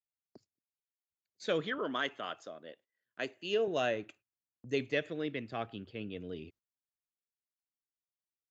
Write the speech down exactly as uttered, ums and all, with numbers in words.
So here are my thoughts on it. I feel like they've definitely been talking King and Lee.